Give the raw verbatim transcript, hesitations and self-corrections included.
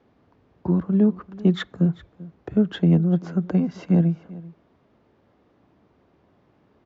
курлюк птичка певчая двадцатая серия